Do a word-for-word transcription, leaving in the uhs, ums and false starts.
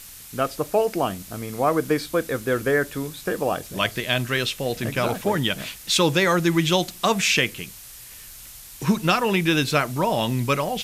That's the fault line. I mean, why would they split if they're there to stabilize things? Like the Andreas Fault in exactly. California. Yeah. So they are the result of shaking. Who, not only did is that wrong, but also